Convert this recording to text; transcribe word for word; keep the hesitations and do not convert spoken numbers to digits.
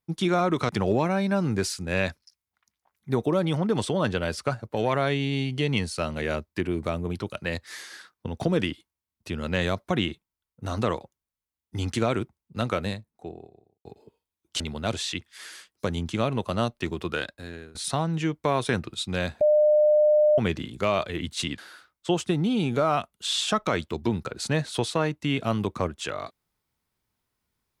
人気があるかっていうのはお笑いなんですね。でもこれは日本でもそうなんじゃないですか。やっぱお笑い芸人さんがやってる番組とかね、このコメディっていうのはね、やっぱりなんだろう、人気がある、なんかね、こう気にもなるし、やっぱ人気があるのかなっていうことで、えー、さんじゅっパーセント ですね。コメディがいちい、そしてにいが社会と文化ですね。ソサイティ&カルチャー。